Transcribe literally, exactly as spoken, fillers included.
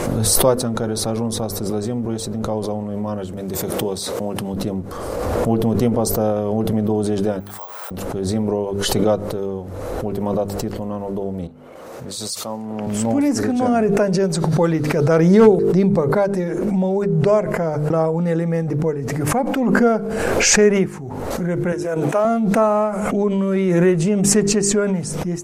Situația în care s-a ajuns astăzi la Zimbru este din cauza unui management defectuos în ultimul timp. În ultimul timp, asta ultimii douăzeci de ani, de fapt. Pentru că Zimbru a câștigat ultima dată titlul în anul două mii. Deci, cam spuneți că nu are tangență cu politica, dar eu, din păcate, mă uit doar ca la un element de politică. Faptul că șeriful, reprezentanta unui regim secesionist, este